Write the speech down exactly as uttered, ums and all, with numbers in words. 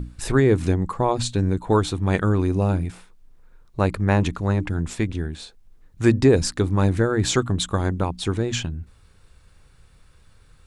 Three of them crossed in the course of my early life, like magic lantern figures, the disk of my very circumscribed observation.